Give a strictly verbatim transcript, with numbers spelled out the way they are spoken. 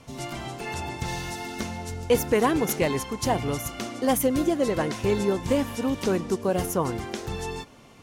Esperamos que al escucharlos, la semilla del Evangelio dé fruto en tu corazón.